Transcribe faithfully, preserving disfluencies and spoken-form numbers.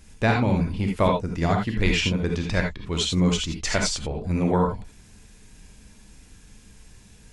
That moment he felt that the occupation of a detective was the most detestable in the world.